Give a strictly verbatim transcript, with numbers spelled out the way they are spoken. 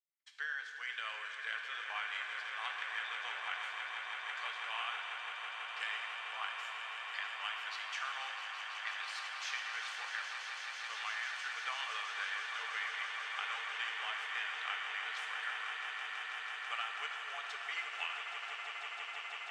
Spirits we know is death of the body is not the end of the life, because God gave life, and life is eternal and is continuous forever. So my answer to Donna the other day is no, baby, I don't believe life ends, I believe it's forever. But I wouldn't want to be one